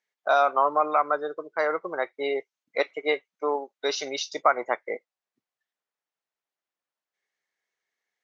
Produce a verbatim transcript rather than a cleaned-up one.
Normal আমরা যেরকম খাই ওরকমই, নাকি এর থেকে একটু বেশি মিষ্টি পানি থাকে?